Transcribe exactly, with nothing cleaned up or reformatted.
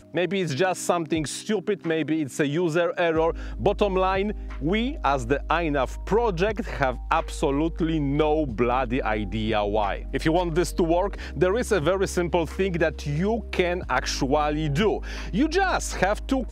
Maybe it's just something stupid, maybe it's a user error. Bottom line, we as the I N A V project have absolutely no bloody idea why. If you want this to work, there is a very simple thing that you can actually do. You just have to